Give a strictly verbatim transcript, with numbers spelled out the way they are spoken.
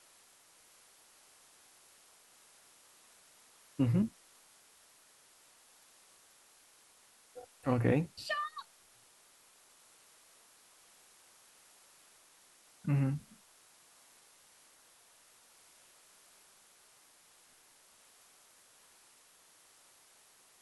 Ujú. Ok. Ujú.